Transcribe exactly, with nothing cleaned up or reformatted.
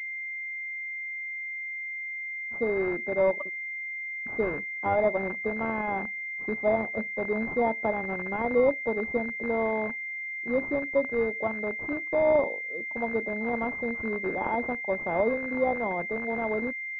Sí, pero sí, ahora con el tema, si fueran experiencias paranormales, por ejemplo, yo siento que cuando chico eh, como que tenía más sensibilidad a esas cosas. Hoy en día no, tengo una abuelita